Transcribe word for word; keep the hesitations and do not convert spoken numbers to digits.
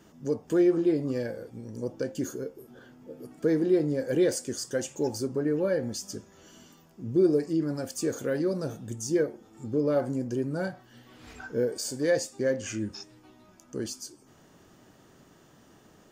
вот появление вот таких, появление резких скачков заболеваемости было именно в тех районах, где была внедрена связь пять джи. То есть